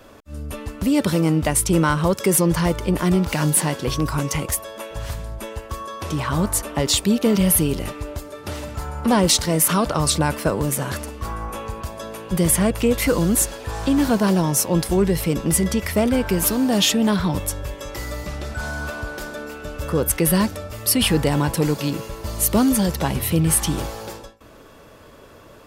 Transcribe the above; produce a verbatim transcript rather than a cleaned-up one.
Wir bringen das Thema Hautgesundheit in einen ganzheitlichen Kontext. Die Haut als Spiegel der Seele. Weil Stress Hautausschlag verursacht. Deshalb gilt für uns, innere Balance und Wohlbefinden sind die Quelle gesunder, schöner Haut. Kurz gesagt, Psychodermatologie. Sponsored by Fenistil.